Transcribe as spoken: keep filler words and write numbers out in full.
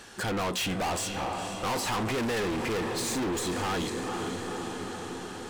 看到七八十趴，然后长片类的影片四五十趴有。